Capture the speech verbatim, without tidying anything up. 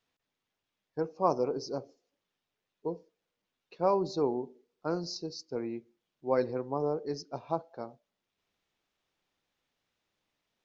Her father is of Chaozhou ancestry while her mother is a Hakka.